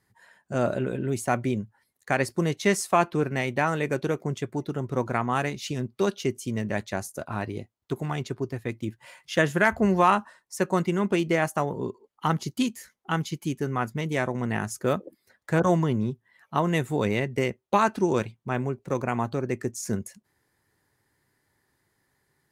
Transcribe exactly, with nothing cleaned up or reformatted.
lui Sabin, care spune: ce sfaturi ne-ai da în legătură cu începutul în programare și în tot ce ține de această arie? Tu cum ai început efectiv? Și aș vrea cumva să continuăm pe ideea asta. Am citit, am citit în mass media românească că românii au nevoie de patru ori mai mult programatori decât sunt.